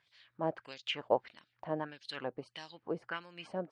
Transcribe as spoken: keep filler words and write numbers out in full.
მათ გვერდში ყოფნა. თანამებრძოლების დაღუპვის გამო მის ამ